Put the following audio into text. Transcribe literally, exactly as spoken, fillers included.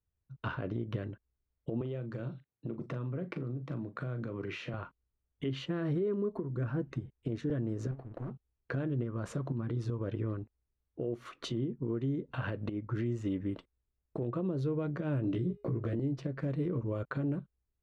ahari igana. Omuyaga nigutambura kilomita mukaaga buri shaaha. Eshaaha emwe kuruga hati enjura neeza kugwa kandi neebaasa kumara izooba ryona. Obufuki buri aha degrees ibiri. Kwonka amazooba agandi kuruga nyenkya kare orwakana